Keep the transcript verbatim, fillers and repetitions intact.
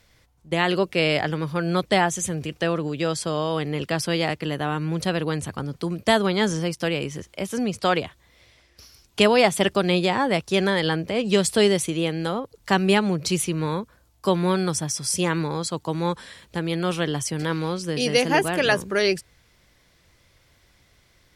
de algo que a lo mejor no te hace sentirte orgulloso, o en el caso de ella que le daba mucha vergüenza, cuando tú te adueñas de esa historia y dices, esta es mi historia, ¿qué voy a hacer con ella de aquí en adelante? Yo estoy decidiendo, cambia muchísimo cómo nos asociamos o cómo también nos relacionamos desde ese lugar. Y dejas que ¿no? las proyecciones